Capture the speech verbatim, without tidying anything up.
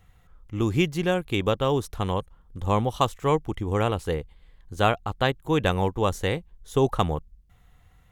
লোহিত জিলাৰ কেইবাটাও স্থানত ধৰ্মশাস্ত্ৰৰ পুথিভঁৰাল আছে, যাৰ আটাইতকৈ ডাঙৰটো আছে চৌখামত।